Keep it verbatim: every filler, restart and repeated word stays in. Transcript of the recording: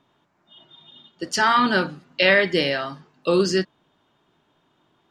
The town of Airedale owes its